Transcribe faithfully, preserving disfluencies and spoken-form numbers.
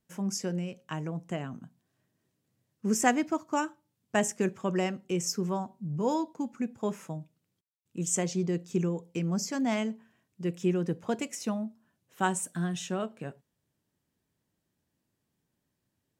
fonctionner à long terme. Vous savez pourquoi? Parce que le problème est souvent beaucoup plus profond. Il s'agit de kilos émotionnels, de kilos de protection face à un choc.